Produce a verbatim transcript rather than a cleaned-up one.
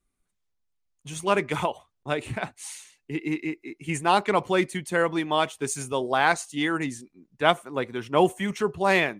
just let it go. Like, it, it, it, he's not going to play too terribly much. This is the last year. He's definitely like, there's no future plans